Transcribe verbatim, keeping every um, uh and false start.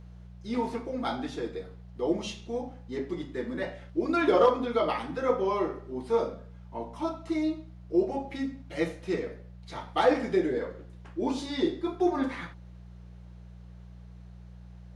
이 옷을 꼭 만드셔야 돼요. 너무 쉽고 예쁘기 때문에 오늘 여러분들과 만들어 볼 옷은 어, 커팅 오버핏 베스트예요. 자, 말 그대로예요. 옷이 끝부분을 다